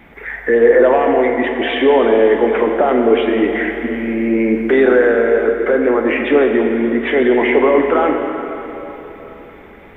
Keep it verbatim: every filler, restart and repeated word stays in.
Eh, eravamo in discussione, confrontandosi mh, per eh, prendere una decisione di un'indizione di uno sciopero a oltranza.